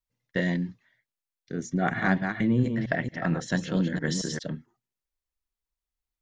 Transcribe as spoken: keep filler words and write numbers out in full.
then does not have any effect on the central nervous system.